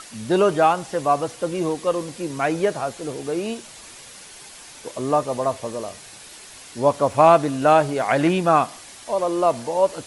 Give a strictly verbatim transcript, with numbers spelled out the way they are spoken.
دل و جان سے وابستگی ہو کر ان کی معیت حاصل ہو گئی تو اللہ کا بڑا فضل ہے۔ وَكَفَى بِاللَّهِ عَلِيمًا، اور اللہ بہت